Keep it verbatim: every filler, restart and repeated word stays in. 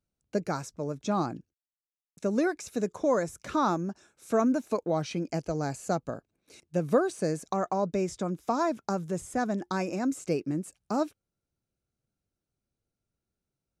the Gospel of John. The lyrics for the chorus come from the foot washing at the Last Supper. The verses are all based on five of the seven I am statements of